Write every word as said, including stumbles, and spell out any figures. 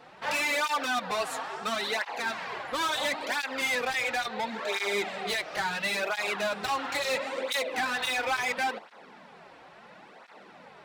Kiona bos, no you can, no you can't ride a monkey, you can't ride a donkey, you can't ride a